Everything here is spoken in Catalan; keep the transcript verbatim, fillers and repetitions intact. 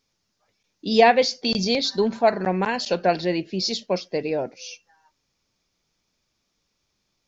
Hi ha vestigis d'un fort romà sota els edificis posteriors.